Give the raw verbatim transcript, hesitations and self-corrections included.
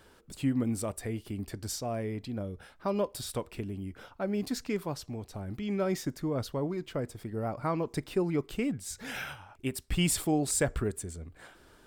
humans are taking to decide, you know, how not to stop killing you. I mean, just give us more time. Be nicer to us while we try to figure out how not to kill your kids. It's peaceful separatism.